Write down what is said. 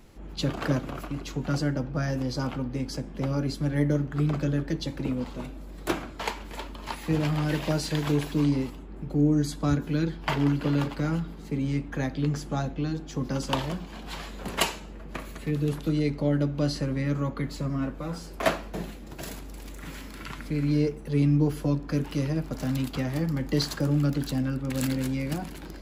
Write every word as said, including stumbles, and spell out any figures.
चक्कर, ये छोटा सा डब्बा है जैसा आप लोग देख सकते हैं, और इसमें रेड और ग्रीन कलर का चक्री होता है। फिर हमारे पास है दोस्तों ये गोल्ड स्पार्कलर, गोल्ड कलर का। फिर ये क्रैकलिंग स्पार्कलर छोटा सा है। फिर दोस्तों ये एक और डब्बा सर्वेयर रॉकेट्स है हमारे पास। फिर ये रेनबो फॉग करके है, पता नहीं क्या है, मैं टेस्ट करूँगा तो चैनल पर बने रहिएगा।